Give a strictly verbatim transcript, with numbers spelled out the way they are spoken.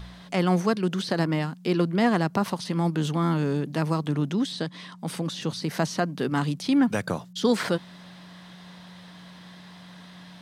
elle envoie de l'eau douce à la mer. Et l'eau de mer, elle n'a pas forcément besoin euh, d'avoir de l'eau douce en fonction sur ses façades maritimes. D'accord. Sauf